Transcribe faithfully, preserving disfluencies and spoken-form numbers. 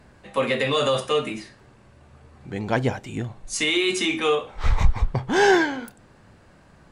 Porque tengo dos totis. Venga ya, tío. Sí, chico.